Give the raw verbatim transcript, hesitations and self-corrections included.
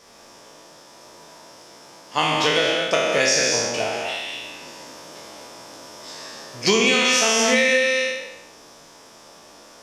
हम जगत तक कैसे पहुंचाए, दुनिया समझे